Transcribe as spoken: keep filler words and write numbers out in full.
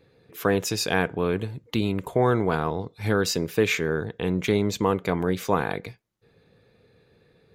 Francis Atwood, Dean Cornwell, Harrison Fisher, and James Montgomery Flagg.